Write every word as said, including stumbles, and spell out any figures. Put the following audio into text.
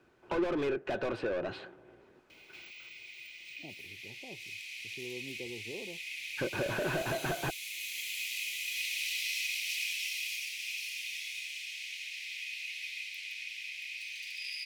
O dormir catorce horas. Ah, pero eso es fácil. Yo suelo dormir catorce horas.